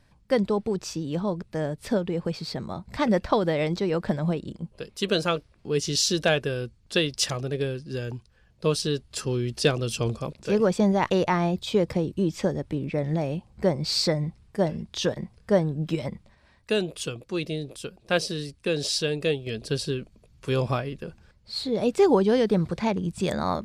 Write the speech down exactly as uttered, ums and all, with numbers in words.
更多步棋以后的策略会是什么？看得透的人就有可能会赢。对，基本上围棋世代的最强的那个人都是处于这样的状况。结果现在 A I 却可以预测的比人类更深、更准、更远。更准不一定是准，但是更深更远这是不用怀疑的。是，哎，这个我就有点不太理解了。